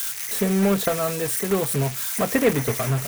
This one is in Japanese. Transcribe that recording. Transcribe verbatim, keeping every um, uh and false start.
専門者なんですけど、その、まあ、テレビとかなんか